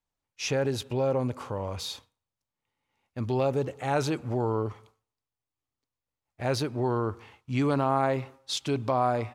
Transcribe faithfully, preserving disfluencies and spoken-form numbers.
shed his blood on the cross. And beloved, as it were, as it were, you and I stood by